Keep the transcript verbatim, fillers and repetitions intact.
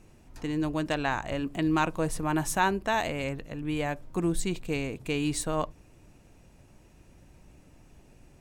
teniendo en cuenta la, el, el marco de Semana Santa, el, el Vía Crucis que, que hizo